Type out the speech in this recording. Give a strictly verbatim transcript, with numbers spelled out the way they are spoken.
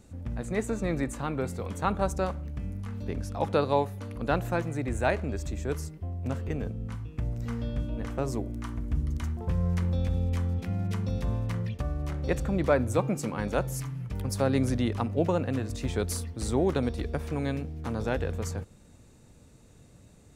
Als nächstes nehmen Sie Zahnbürste und Zahnpasta, links auch da drauf, und dann falten Sie die Seiten des T-Shirts nach innen. In etwa so. Jetzt kommen die beiden Socken zum Einsatz. Und zwar legen Sie die am oberen Ende des T-Shirts so, damit die Öffnungen an der Seite etwas